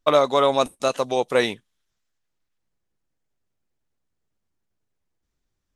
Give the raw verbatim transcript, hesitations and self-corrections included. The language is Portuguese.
Olha, agora é uma data boa para ir.